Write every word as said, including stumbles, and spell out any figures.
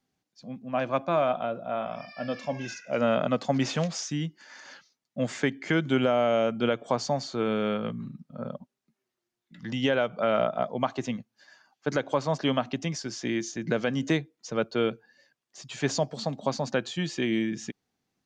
on n'arrivera pas à, à, à, notre ambi- à, à notre ambition si on fait que de la, de la croissance euh, euh, liée à la, à, à, au marketing. En fait, la croissance liée au marketing, c'est, c'est, c'est de la vanité. Ça va te, si tu fais cent pour cent de croissance là-dessus, c'est, c'est